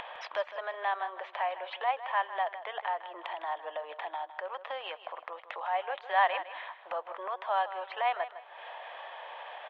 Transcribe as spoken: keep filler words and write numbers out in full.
በእስልምና መንግስት ኃይሎች ላይ ታላቅ ድል አግኝተናል ብለው የተናገሩት የኩርዶቹ ኃይሎች ዛሬም በቡድኑ ተዋጊዎች ላይ